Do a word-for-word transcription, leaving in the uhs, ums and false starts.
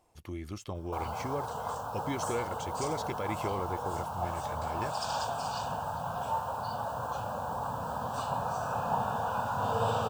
του είδους, τον Warren Stewart, ο οποίος το έγραψε κιόλας και παρήχε όλα τα ηχογραφημένα κανάλια.